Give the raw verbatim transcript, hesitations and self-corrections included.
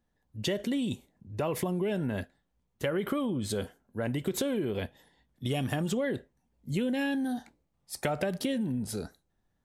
Jet Li, Dolph Lundgren, Terry Crews, Randy Couture, Liam Hemsworth, Yunnan, Scott Adkins,